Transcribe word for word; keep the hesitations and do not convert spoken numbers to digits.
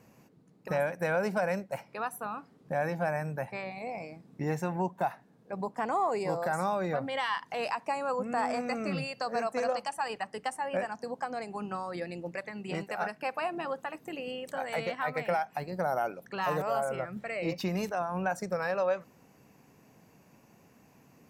Te, te veo diferente. ¿Qué pasó? Te veo diferente. ¿Qué? ¿Y eso busca? ¿Los buscanovios? Buscanovios. Pues mira, eh, es que a mí me gusta mm, este estilito, pero, estilo. pero estoy casadita, estoy casadita, eh. no estoy buscando ningún novio, ningún pretendiente, pero es que pues me gusta el estilito, déjame. Hay que, hay que, hay que aclararlo. Claro, hay que aclararlo. Siempre. Y chinita, un lacito, nadie lo ve.